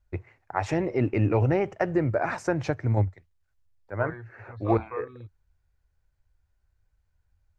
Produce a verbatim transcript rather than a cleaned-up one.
عشان ال- الاغنيه تقدم باحسن شكل ممكن. تمام. طيب في و... المستقبل